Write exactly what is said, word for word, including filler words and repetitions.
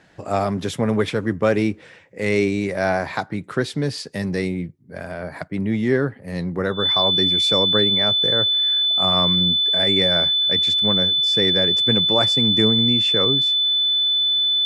Um, just want to wish everybody a uh, happy Christmas and a uh, happy New Year and whatever holidays you're celebrating out there. Um, I uh, I just want to say that it's been a blessing doing these shows.